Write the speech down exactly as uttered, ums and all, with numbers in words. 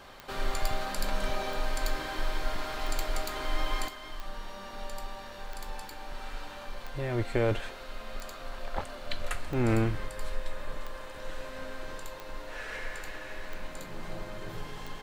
Yeah, we could. Hmm.